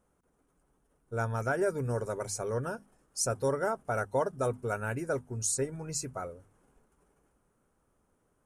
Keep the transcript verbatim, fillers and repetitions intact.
La Medalla d'Honor de Barcelona s'atorga per acord del plenari del Consell Municipal.